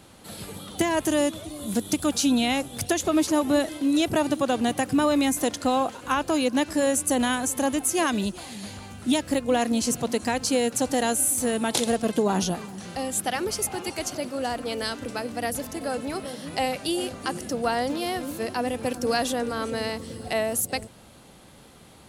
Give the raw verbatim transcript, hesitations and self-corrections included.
Teatr w Tykocinie, ktoś pomyślałby nieprawdopodobne, tak małe miasteczko, a to jednak scena z tradycjami. Jak regularnie się spotykacie? Co teraz macie w repertuarze? Staramy się spotykać regularnie na próbach dwa razy w tygodniu i aktualnie w repertuarze mamy spektakl